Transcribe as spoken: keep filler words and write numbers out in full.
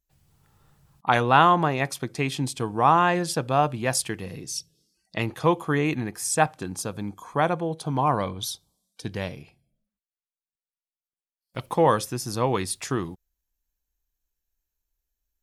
I allow my expectations to rise above yesterday's and co-create an acceptance of incredible tomorrows today. Of course, this is always true.